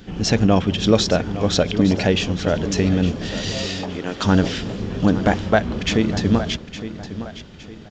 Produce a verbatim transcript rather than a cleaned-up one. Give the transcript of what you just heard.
The second half we just lost that, lost that communication throughout the team, and you know, kind of went back, back, retreated too much.